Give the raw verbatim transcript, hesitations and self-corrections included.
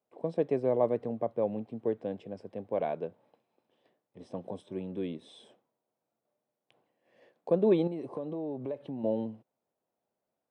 com certeza ela vai ter um papel muito importante nessa temporada. Eles estão construindo isso. Quando o, In- quando o Black Moon